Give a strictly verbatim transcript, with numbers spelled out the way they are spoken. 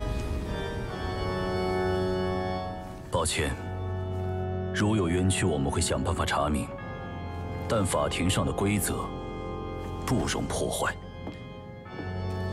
抱歉，如有冤屈，我们会想办法查明，但法庭上的规则不容破坏。